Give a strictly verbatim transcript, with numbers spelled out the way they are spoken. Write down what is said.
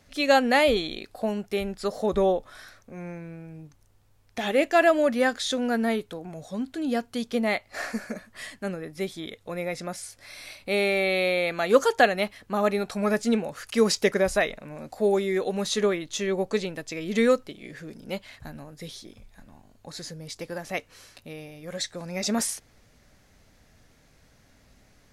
気がないコンテンツほど、うーん、誰からもリアクションがないともう本当にやっていけないなのでぜひお願いします。えー、まあよかったらね、周りの友達にも布教してください。あのこういう面白い中国人たちがいるよっていう風にね、あのぜひあのおすすめしてください。えー、よろしくお願いします。